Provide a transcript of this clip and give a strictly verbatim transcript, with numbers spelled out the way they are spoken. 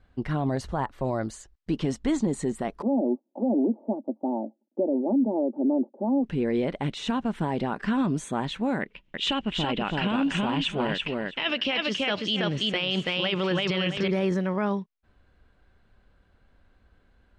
commerce platforms. Because businesses that grow, grow with Shopify. Get a one dollar per month trial period at shopify.com slash work. Shopify.com slash work. Ever catch Ever yourself catch eating the same, same flavorless, flavorless dinners three days in a row?